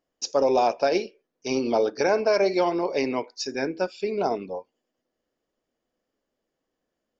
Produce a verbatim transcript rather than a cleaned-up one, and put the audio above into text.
parolataj en malgranda regiono en okcidenta Finnlando.